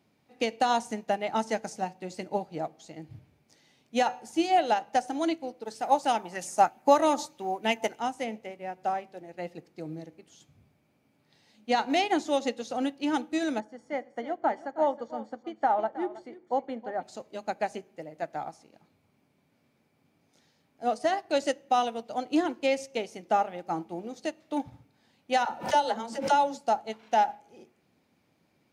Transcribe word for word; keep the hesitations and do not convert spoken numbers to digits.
tekee taas sen tänne asiakaslähtöisen ohjaukseen. Ja siellä tässä monikulttuurisessa osaamisessa korostuu näiden asenteiden ja taitojen reflektion merkitys. Ja meidän suositus on nyt ihan kylmästi se, että jokaisessa koulutusohjelmassa pitää olla yksi opintojakso, joka käsittelee tätä asiaa. No, sähköiset palvelut on ihan keskeisin tarve, joka on tunnustettu. Ja tällähän on se tausta, että